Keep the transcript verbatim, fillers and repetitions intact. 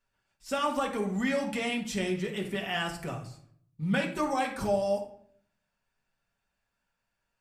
Sounds like a real game changer if you ask us. Make the right call.